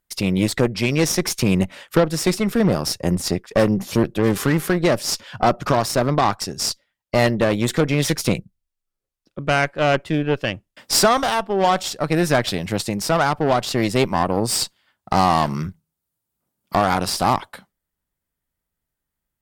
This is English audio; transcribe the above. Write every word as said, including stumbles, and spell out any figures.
Use code genius sixteen for up to sixteen free meals and six and th- th- free free gifts up across seven boxes. And uh, use code genius sixteen. Back uh, to the thing. Some Apple Watch. Okay, this is actually interesting. Some Apple Watch Series eight models um, are out of stock.